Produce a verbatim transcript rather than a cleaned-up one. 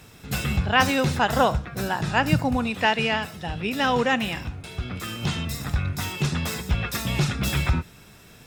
Ràdio Ferró, la ràdio comunitària de Vila Urània.